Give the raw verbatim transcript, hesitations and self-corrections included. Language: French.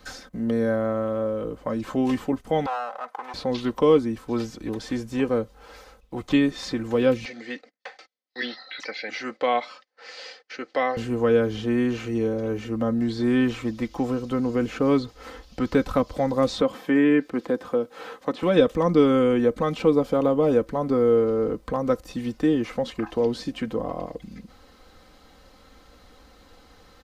Mais euh, enfin, il faut, il faut le prendre en, en connaissance de cause et il faut et aussi se dire, euh, ok, c'est le voyage d'une vie. Oui, tout à fait. Je pars, je pars, je vais voyager, je vais, euh, je vais m'amuser, je vais découvrir de nouvelles choses, peut-être apprendre à surfer, peut-être. euh, Enfin, tu vois, il y a plein de, il y a plein de choses à faire là-bas, il y a plein de, plein d'activités et je pense que toi aussi tu dois,